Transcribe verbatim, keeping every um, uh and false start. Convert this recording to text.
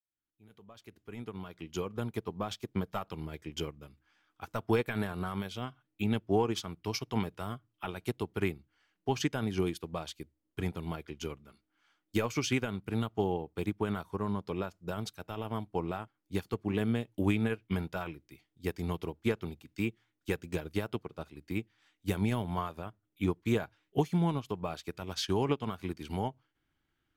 Είναι το μπάσκετ πριν τον Μάικλ Τζόρνταν και το μπάσκετ μετά τον Μάικλ Τζόρνταν. Αυτά που έκανε ανάμεσα είναι που όρισαν τόσο το μετά, αλλά και το πριν. Πώς ήταν η ζωή στο μπάσκετ πριν τον Μάικλ Τζόρνταν. Για όσους είδαν πριν από περίπου ένα χρόνο το Last Dance, κατάλαβαν πολλά για αυτό που λέμε winner mentality, για την νοοτροπία του νικητή, για την καρδιά του πρωταθλητή, για μια ομάδα η οποία όχι μόνο στο μπάσκετ, αλλά σε όλο τον αθλητισμό